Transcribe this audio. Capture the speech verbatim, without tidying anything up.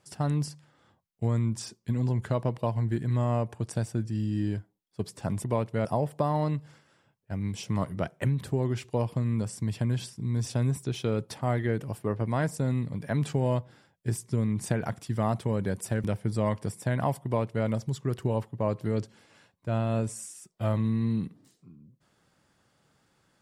Substanz. Und in unserem Körper brauchen wir immer Prozesse, die Substanz gebaut werden, aufbauen. Wir haben schon mal über mTOR gesprochen, das mechanistische Target of Rapamycin. Und mTOR ist so ein Zellaktivator, der Zell dafür sorgt, dass Zellen aufgebaut werden, dass Muskulatur aufgebaut wird, dass ähm,